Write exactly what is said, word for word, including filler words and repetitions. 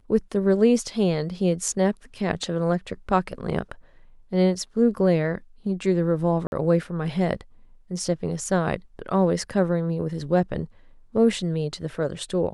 With the released hand he had snapped the catch of an electric pocket lamp, and in its blue glare he drew the revolver away from my head, and stepping aside, but always covering me with his weapon, motioned me to the further stool.